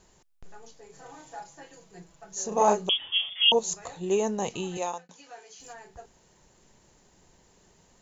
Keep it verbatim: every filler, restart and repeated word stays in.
свадьба московск лена и ян